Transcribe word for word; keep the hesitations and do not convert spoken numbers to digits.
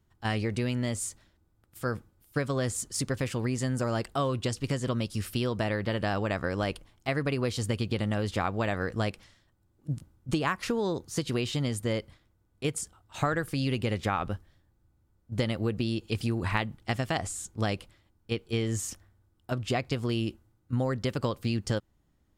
uh, you're doing this for frivolous, superficial reasons, or like, oh, just because it'll make you feel better, da da da, whatever. Like, everybody wishes they could get a nose job, whatever. Like, the actual situation is that it's harder for you to get a job than it would be if you had F F S. Like, it is objectively more difficult for you to